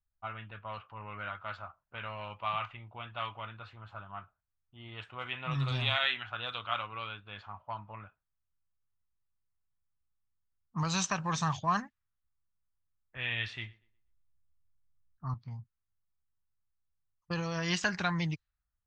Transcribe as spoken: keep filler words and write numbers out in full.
al veinte pavos por volver a casa, pero pagar cincuenta o cuarenta sí me sale mal. Y estuve viendo el otro Ya. día y me salía todo caro, bro, desde San Juan, ponle. ¿Vas a estar por San Juan? Eh, sí. Ok. Pero ahí está el tram veinticuatro.